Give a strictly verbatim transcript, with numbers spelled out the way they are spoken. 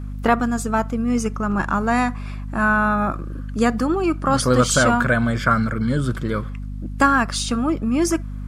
треба називати мюзиклами, але е, я думаю просто, Можливо, це що... окремий жанр мюзиклів. Так, що мюзик